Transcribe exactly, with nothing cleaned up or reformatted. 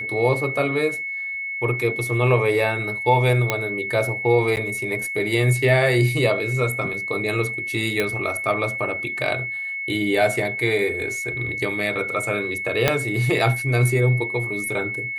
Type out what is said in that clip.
respetuoso tal vez, porque pues uno lo veían joven, bueno, en mi caso joven y sin experiencia, y a veces hasta me escondían los cuchillos o las tablas para picar y hacían que se- yo me retrasara en mis tareas y al final sí era un poco frustrante.